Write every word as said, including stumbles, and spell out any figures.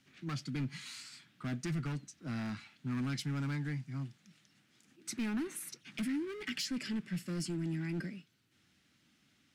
must have been quite difficult. Uh, no one likes me when I'm angry. You know. To be honest, everyone actually kind of prefers you when you're angry.